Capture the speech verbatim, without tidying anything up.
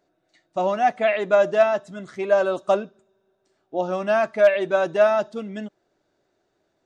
فهناك عبادات من خلال القلب، وهناك عبادات من